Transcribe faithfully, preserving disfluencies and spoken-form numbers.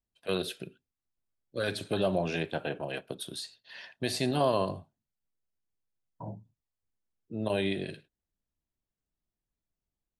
Tu peux, tu peux- ouais, tu peux la manger carrément, il n'y a pas de souci. Mais sinon, euh, non, il-